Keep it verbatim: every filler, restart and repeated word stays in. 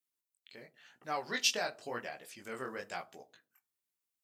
Okay. Now, Rich Dad, Poor Dad, if you've ever read that book,